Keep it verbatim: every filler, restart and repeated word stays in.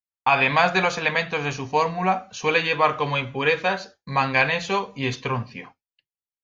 Además de los elementos de su fórmula, suele llevar como impurezas manganeso y estroncio.